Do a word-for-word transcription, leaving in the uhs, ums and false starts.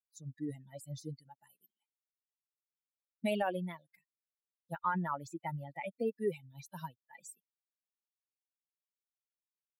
sun pyyhennaisen syntymäpäiville. Meillä oli nälkä, ja Anna oli sitä mieltä, ettei pyyhennaista haittaisi.